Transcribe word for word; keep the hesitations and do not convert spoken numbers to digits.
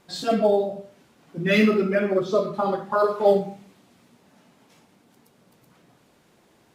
symbol, the name of the mineral or subatomic particle,